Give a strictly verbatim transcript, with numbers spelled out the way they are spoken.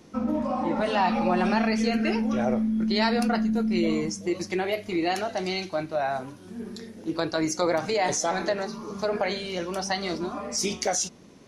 Y fue la como la más reciente. Claro. Porque ya había un ratito que este pues que no había actividad, ¿no? También en cuanto a en cuanto a discografía. Exacto. Fueron por ahí algunos años, ¿no? Sí, casi